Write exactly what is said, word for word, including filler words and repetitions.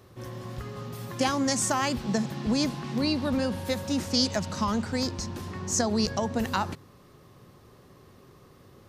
Down this side, the, we've, we removed fifty feet of concrete, so we open up